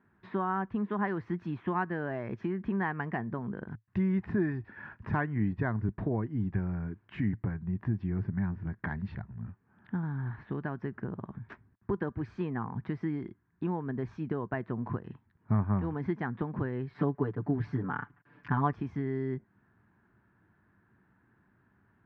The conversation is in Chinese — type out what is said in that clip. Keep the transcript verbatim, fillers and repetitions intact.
刷，听说还有十几刷的哎，其实听得还蛮感动的。第一次参与这样子破亿的剧本，你自己有什么样子的感想呢？啊，说到这个，不得不信哦，就是因为我们的戏都有拜钟馗，嗯哼，因为我们是讲钟馗收鬼的故事嘛，然后其实